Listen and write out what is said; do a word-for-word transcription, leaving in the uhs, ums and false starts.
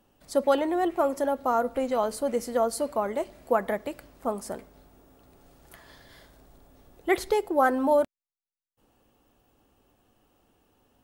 So polynomial function of power two is also, this is also called a quadratic function. Let us take one more